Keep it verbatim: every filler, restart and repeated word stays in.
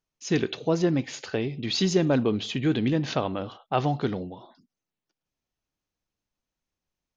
C'est le troisième extrait du sixième album studio de Mylène Farmer, Avant que l'ombre.